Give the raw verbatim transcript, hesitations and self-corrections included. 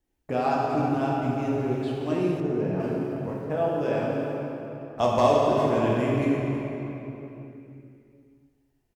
God could not begin to explain to them or tell them about the Trinity